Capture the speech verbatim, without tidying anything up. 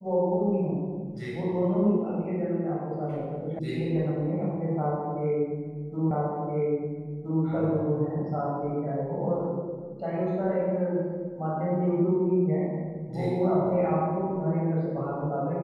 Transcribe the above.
वो वो भी हैं। जी। वो दोनों ही अगले जन्म में आपको साथ रहते हैं, कुछ जी। अगले जन्म में अपने साथ ये फ्लूट साथ ये फ्लूट का जो गुण है साथ लेके आए वो, और चाहे उसका एक माध्यम ये जो बीज है, वो जी। गुण अपने आप को तुम्हारे अंदर से बाहर निकाल रहा है।